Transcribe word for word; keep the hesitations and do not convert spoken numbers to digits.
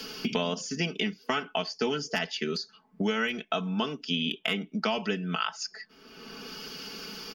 People sitting in front of stone statues wearing a monkey and goblin mask.